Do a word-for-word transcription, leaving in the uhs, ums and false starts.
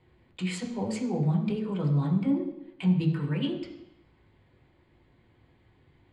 Do you suppose he will one day go to London and be great?